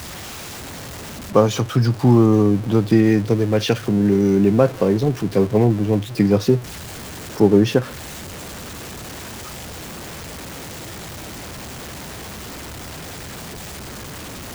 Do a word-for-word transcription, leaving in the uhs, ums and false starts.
Bah, surtout du coup, heu, dans des dans des matières comme le les maths par exemple, où tu as vraiment besoin de t'exercer pour réussir.